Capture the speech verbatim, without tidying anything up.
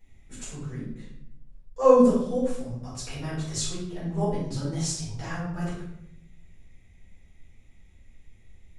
For Greek? Oh, the hawthorn buds came out this week, and robins are nesting down by the...